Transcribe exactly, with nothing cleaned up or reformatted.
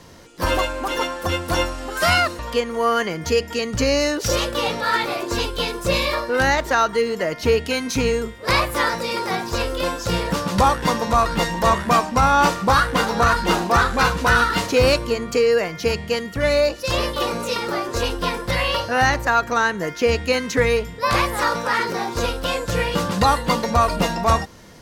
Chicken one and chicken two. Chicken one and chicken two. Let's all do the chicken chew. Let's all do the chicken chew. Bark, bark, bark, bark, bark, bark, bark, bark, bark, bark, bark, bark, bark, bark. Chicken two and chicken three. Chicken two and chicken three. Let's all climb the chicken tree. Let's all climb the chicken tree. Bark, bark, bark, bark, bark.